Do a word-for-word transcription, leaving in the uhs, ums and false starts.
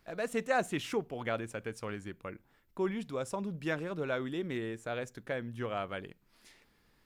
Eh ben, c'était assez chaud pour garder sa tête sur les épaules. Coluche doit sans doute bien rire de là où il est, mais ça reste quand même dur à avaler.